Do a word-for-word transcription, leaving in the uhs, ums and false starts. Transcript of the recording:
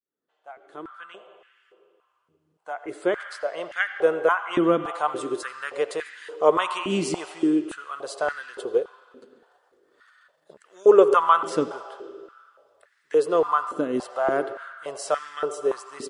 that company, that effect, that impact, then that era becomes, you could say, negative. I'll make it easier for you to understand a little bit. All of the months are good. There's no month that is bad. In some months there's this